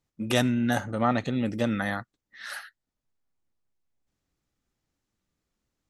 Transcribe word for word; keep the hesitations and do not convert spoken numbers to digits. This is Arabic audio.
جنة بمعنى كلمة جنة يعني.